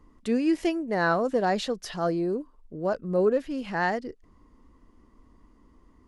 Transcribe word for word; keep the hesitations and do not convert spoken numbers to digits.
Do you think now that I shall tell you what motive he had